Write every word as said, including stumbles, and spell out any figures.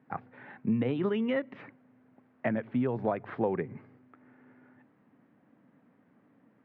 Nailing it, and it feels like floating.